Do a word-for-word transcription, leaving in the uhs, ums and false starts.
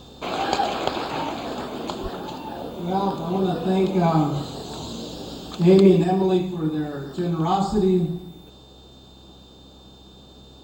Well, I want to thank uh, Amy and Emily for their generosity